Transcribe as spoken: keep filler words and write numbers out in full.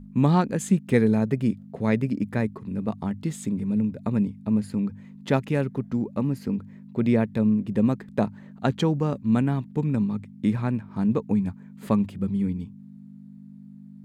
ꯃꯍꯥꯛ ꯑꯁꯤ ꯀꯦꯔꯂꯥꯗꯒꯤ ꯈ꯭ꯋꯥꯏꯗꯒꯤ ꯏꯀꯥꯏ ꯈꯨꯝꯅꯕ ꯑꯥꯔꯇꯤꯁꯠꯁꯤꯡꯒꯤ ꯃꯅꯨꯡꯗ ꯑꯃꯅꯤ ꯑꯃꯁꯨꯡ ꯆꯛꯌꯥꯔ ꯀꯨꯇꯨ ꯑꯃꯁꯨꯡ ꯀꯨꯗꯤꯌꯠꯇꯝꯒꯤꯗꯃꯛꯇ ꯑꯆꯧꯕ ꯃꯅꯥ ꯄꯨꯝꯅꯃꯛ ꯏꯍꯥꯟ ꯍꯥꯟꯕ ꯑꯣꯏꯅ ꯐꯪꯈꯤꯕ ꯃꯤꯑꯣꯏꯅꯤ꯫